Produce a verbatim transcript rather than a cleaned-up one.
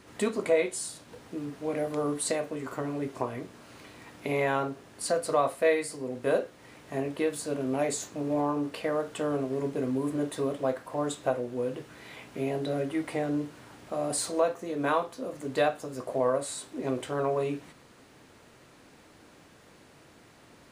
duplicates whatever sample you're currently playing and sets it off phase a little bit, and it gives it a nice warm character and a little bit of movement to it like a chorus pedal would. And uh, you can uh, select the amount of the depth of the chorus internally.